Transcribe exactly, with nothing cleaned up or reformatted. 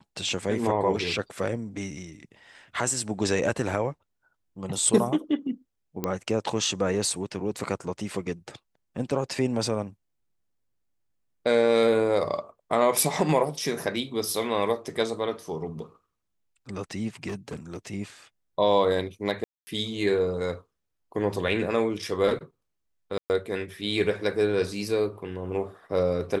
انت يا شفايفك نهار ابيض. ووشك فاهم بي حاسس بجزيئات الهواء من السرعة. وبعد كده تخش بقى يس ووتر وود، فكانت لطيفة جدا. انت رحت فين مثلا؟ آه انا بصراحه ما رحتش الخليج، بس انا رحت كذا بلد في اوروبا. لطيف جدا لطيف. اه يعني احنا كان في آه كنا طالعين انا والشباب. آه، كان في رحله كده لذيذه، كنا نروح آه